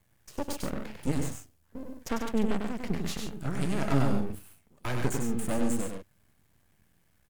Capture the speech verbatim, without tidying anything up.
Pittsburgh, yes. Talk to me about that connection. All right, yeah. Um, I've got some friends that